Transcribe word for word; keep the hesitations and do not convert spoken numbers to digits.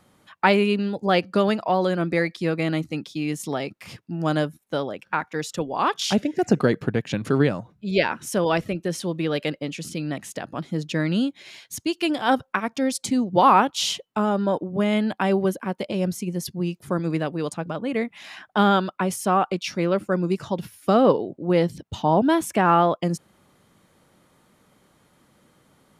I'm like going all in on Barry Keoghan. I think he's like one of the like actors to watch. I think that's a great prediction for real. Yeah. So I think this will be like an interesting next step on his journey. Speaking of actors to watch, um, when I was at the A M C this week for a movie that we will talk about later, um, I saw a trailer for a movie called Foe with Paul Mescal and